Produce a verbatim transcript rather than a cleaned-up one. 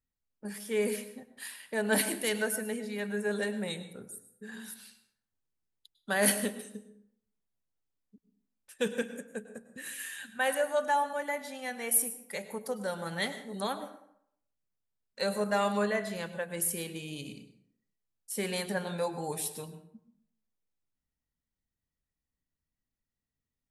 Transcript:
porque eu não entendo a sinergia dos elementos. Mas, mas eu vou dar uma olhadinha nesse. É Kotodama, né? O nome? Eu vou dar uma olhadinha pra ver se ele se ele entra no meu gosto.